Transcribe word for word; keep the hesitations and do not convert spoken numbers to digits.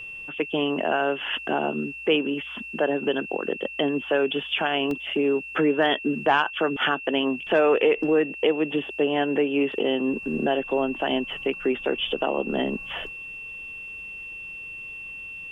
trafficking of um, babies that have been aborted. And so just trying to prevent that from happening. So it would it would just ban the use in medical and scientific research development.